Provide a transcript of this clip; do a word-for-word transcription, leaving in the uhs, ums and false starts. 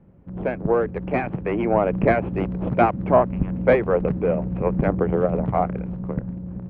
sent word to Cassidy. He wanted Cassidy to stop talking in favor of the bill, so tempers are rather high, that's clear.